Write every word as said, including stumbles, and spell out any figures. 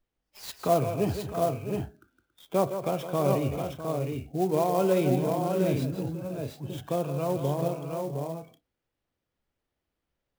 Skarre, skarre, stakkars Kari, Kari, hun var alene, alene, hun skarra og bar, og bar.